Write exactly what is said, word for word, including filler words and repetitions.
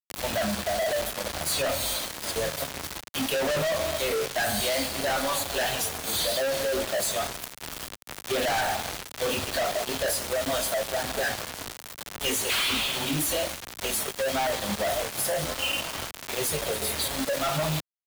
fundamental a la información, ¿cierto? Y que bueno, eh, también, digamos, las instituciones de educación que la política pública sí bueno está planteando que se utilice este tema del lenguaje de diseño. Ese pues, es un tema muy